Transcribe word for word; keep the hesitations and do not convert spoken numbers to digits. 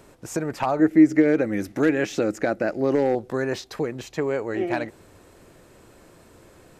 The cinematography is good. I mean, it's British, so it's got that little British twinge to it where you mm. kind of